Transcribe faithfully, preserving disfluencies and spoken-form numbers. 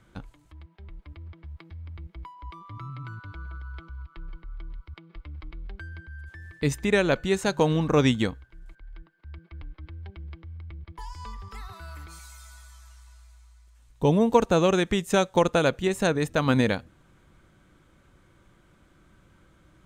Estira la pieza con un rodillo. Con un cortador de pizza corta la pieza de esta manera.